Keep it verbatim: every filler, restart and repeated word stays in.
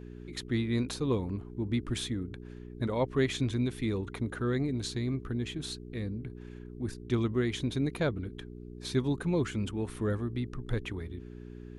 Experience alone will be pursued, and operations in the field concurring in the same pernicious end with deliberations in the cabinet, civil commotions will forever be perpetuated.